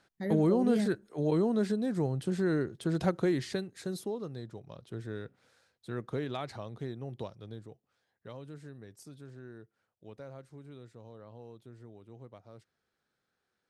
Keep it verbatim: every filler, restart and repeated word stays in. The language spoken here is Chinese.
还是我用的是我用的是那种，就是就是它可以伸伸缩的那种嘛，就是就是可以拉长可以弄短的那种。然后就是每次就是我带它出去的时候，然后就是我就会把它